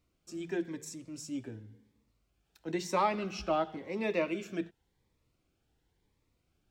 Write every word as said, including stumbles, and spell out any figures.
siegelt mit sieben Siegeln. Und ich sah einen starken Engel, der rief mit